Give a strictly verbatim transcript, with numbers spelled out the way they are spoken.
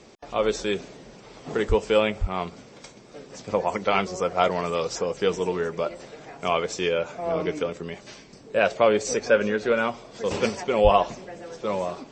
Obviously, pretty cool feeling. Um, it's been a long time since I've had one of those, so it feels a little weird, but you know, obviously uh, you know, a good feeling for me. Yeah, it's probably six, seven years ago now, so it's been, it's been a while. It's been a while.